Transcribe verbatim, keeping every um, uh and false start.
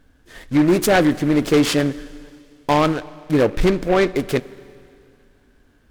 You need to have your communication on, you know, pinpoint. It can